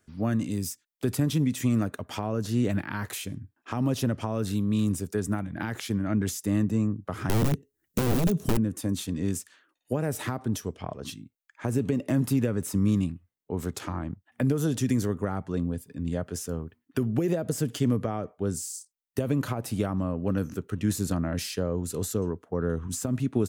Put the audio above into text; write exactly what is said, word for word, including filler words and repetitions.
One is the tension between like apology and action. How much an apology means if there's not an action and understanding behind it. And another point of tension is what has happened to apology? Has it been emptied of its meaning over time? And those are the two things we're grappling with in the episode. The way the episode came about was Devin Katayama, one of the producers on our show, who's also a reporter, who some people